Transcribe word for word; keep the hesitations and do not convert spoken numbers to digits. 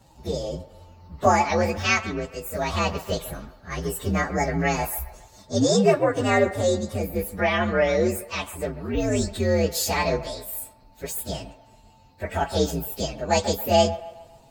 big, but I wasn't happy with it, so I had to fix them. I just could not let them rest. It ended up working out okay because this brown rose acts as a really good shadow base for skin, for Caucasian skin. But like I said,